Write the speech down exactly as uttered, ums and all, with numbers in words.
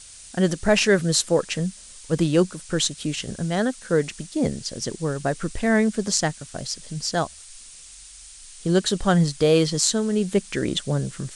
Under the pressure of misfortune, or the yoke of persecution, a man of courage begins, as it were, by preparing for the sacrifice of himself. He looks upon his days as so many victories won from